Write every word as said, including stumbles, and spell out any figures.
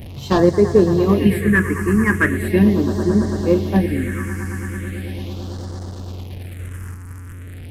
Ya de pequeño hizo una pequeña aparición en el film El Padrino.